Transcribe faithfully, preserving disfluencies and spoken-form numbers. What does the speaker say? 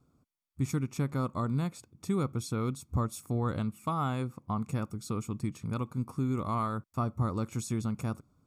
Be sure to check out our next two episodes, parts four and five, on Catholic social teaching. That'll conclude our five-part lecture series on Catholic